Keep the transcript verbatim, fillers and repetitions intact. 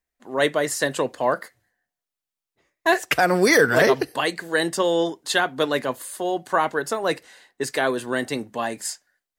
right by Central Park. That's kind of weird, right? Like a bike rental shop, but like a full proper. It's not like this guy was renting bikes